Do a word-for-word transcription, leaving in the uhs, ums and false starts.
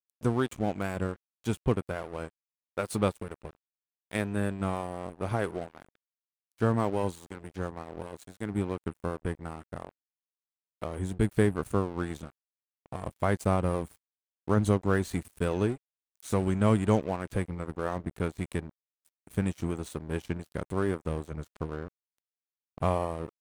the reach won't matter. Just put it that way. That's the best way to put it. And then uh, the height won't matter. Jeremiah Wells is going to be Jeremiah Wells. He's going to be looking for a big knockout. Uh, he's a big favorite for a reason. Uh, fights out of Renzo Gracie, Philly. So we know you don't want to take him to the ground because he can finish you with a submission. He's got three of those in his career. Uh,